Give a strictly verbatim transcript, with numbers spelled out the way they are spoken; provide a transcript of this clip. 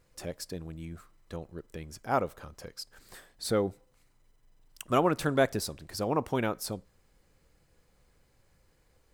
text and when you don't rip things out of context. So, but I want to turn back to something because I want to point out some